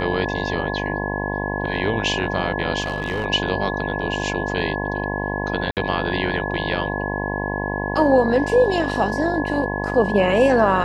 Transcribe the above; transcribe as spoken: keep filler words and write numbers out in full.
对，我也挺喜欢去的。对，游泳池反而比较少，游泳池的话可能都是收费的，对，可能跟马德里有点不一样吧。哦，我们这面好像就可便宜了。